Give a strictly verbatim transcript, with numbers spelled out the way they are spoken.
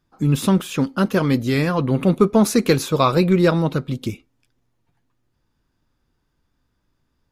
une sanction intermédiaire dont on peut penser qu'elle sera régulièrement appliquée.